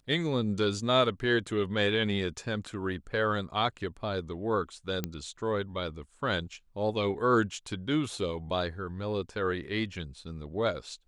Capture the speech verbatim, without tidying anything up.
England does not appear to have made any attempt to repair and occupy the works then destroyed by the French, although urged to do so by her military agents in the West.